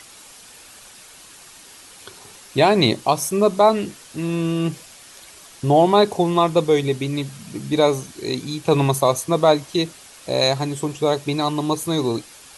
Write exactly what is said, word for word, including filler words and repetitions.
Yani aslında ben ım, normal konularda böyle beni biraz e, iyi tanıması aslında belki e, hani sonuç olarak beni anlamasına yol